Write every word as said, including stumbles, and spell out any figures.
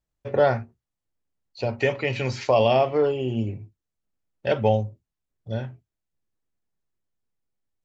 Pra... Tinha tempo que a gente não se falava e é bom, né?